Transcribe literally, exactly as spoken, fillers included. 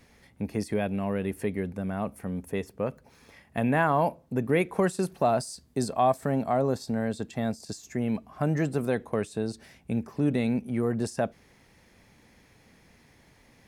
in case you hadn't already figured them out from Facebook. And now, the Great Courses Plus is offering our listeners a chance to stream hundreds of their courses, including Your Deception.